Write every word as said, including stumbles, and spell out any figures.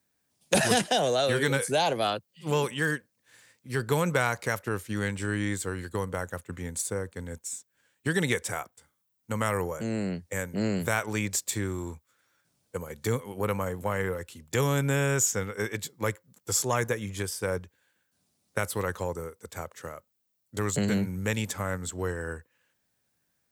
well, you're gonna, what's that about? Well, you're you're going back after a few injuries, or you're going back after being sick, and it's you're going to get tapped no matter what. Mm, and mm. that leads to, am I doing, what am I, why do I keep doing this? And it's it, like the slide that you just said, that's what I call the, the tap trap. There was mm-hmm. been many times where